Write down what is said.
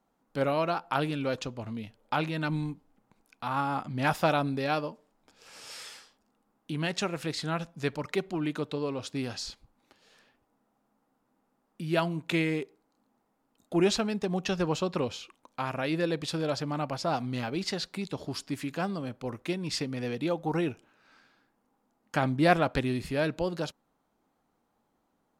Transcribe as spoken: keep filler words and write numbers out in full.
pero ahora alguien lo ha hecho por mí. Alguien ha, ha, me ha zarandeado y me ha hecho reflexionar de por qué publico todos los días. Y aunque, curiosamente, muchos de vosotros, a raíz del episodio de la semana pasada, me habéis escrito justificándome por qué ni se me debería ocurrir cambiar la periodicidad del podcast,